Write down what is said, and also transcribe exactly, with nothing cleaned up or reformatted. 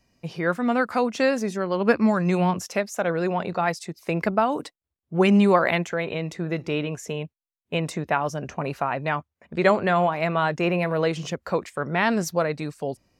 I hear from other coaches. These are a little bit more nuanced tips that I really want you guys to think about when you are entering into the dating scene in two thousand twenty-five. Now, if you don't know, I am a dating and relationship coach for men. This is what I do full